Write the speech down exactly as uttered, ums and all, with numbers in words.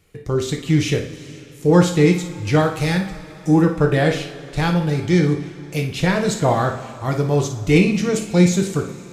persecution. Four states, Jharkhand, Uttar Pradesh, Tamil Nadu, and Chhattisgarh, are the most dangerous places for